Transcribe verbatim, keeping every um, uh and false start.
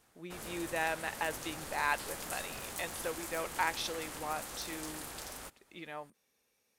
we view them as being bad with money, and so we don't actually want to, you know,